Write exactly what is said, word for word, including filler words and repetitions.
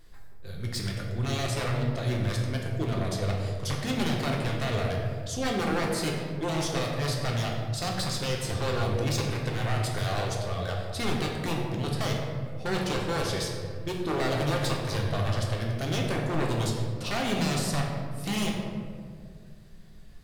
Miksi meitä kuunnellaan siellä, mutta ilmeisesti meitä kuunnellaan siellä, koska kymmenen kärki on tällainen. Suomi, Ruotsi, Yhdysvallat, Espanja, Saksa, Sveitsi, Hollanti, Iso-Britannia, Ranska ja Australia. Siinä on top kymmenen, mutta hei, hold your horses. Nyt tullaan vähän eksottisempaan osasta, että meitä on kuulutumassa Thaimaassa, Filippiinissä,